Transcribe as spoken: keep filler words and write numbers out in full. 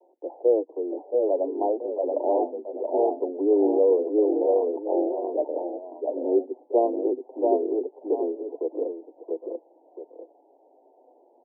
The hair, please. The hair like a mic, like an organ, the arm, the weary road, weary road, like a, like a, made the strong, made the strong, made the strong, made the strong, made the strong.